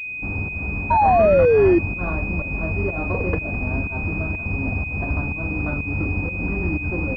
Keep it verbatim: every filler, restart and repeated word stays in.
อ่าเหมือนครั้งที่แล้วก็เป็นแบบนั้นครับที่มาหาคุณหมอแต่ครั้งมันมันรู้สึกไม่ไม่ดีขึ้นเลย